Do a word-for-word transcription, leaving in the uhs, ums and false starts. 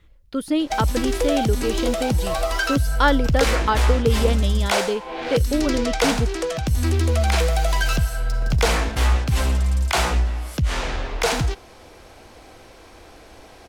तुसें ई अपनी स्हेई लोकेशन भेजी, तुस हाल्ली तक आटो लेइयै नेईं आए दे ते हून मिक्की बुक